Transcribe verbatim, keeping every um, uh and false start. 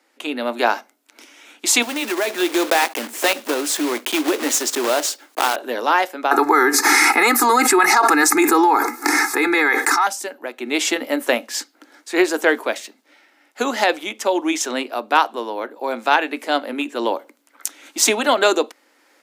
Kingdom of God. You see, we need to regularly go back and thank those who are key witnesses to us by their life and by the words, and influential in helping us meet the Lord. They merit constant recognition and thanks. So here's the third question. Who have you told recently about the Lord or invited to come and meet the Lord? You see, we don't know the